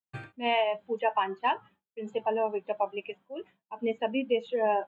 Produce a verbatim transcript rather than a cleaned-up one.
मैं पूजा Panchal, principle of Victor public school, अपने सभी